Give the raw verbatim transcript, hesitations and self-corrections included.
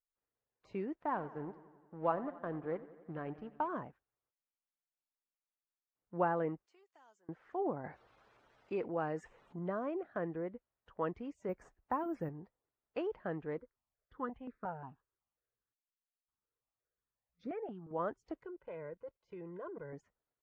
two thousand one hundred ninety-five, while in two thousand four it was nine hundred twenty-six thousand eight hundred twenty-five. Jenny wants to compare the two numbers